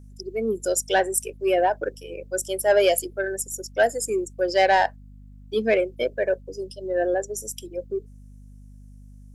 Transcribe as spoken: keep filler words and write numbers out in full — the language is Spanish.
de mis dos clases que fui a dar, porque pues quién sabe, y así fueron esas dos clases y después ya era diferente, pero pues en general las veces que yo fui